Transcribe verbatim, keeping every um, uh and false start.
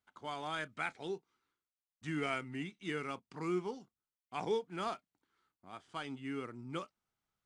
while I battle. Do I meet your approval? I hope not. I find you're not